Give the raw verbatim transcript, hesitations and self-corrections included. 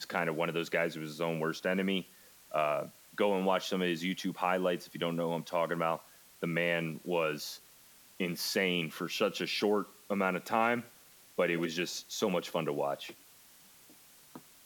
is kind of one of those guys who was his own worst enemy. Uh, go and watch some of his YouTube highlights if you don't know who I'm talking about. The man was insane for such a short amount of time, but it was just so much fun to watch.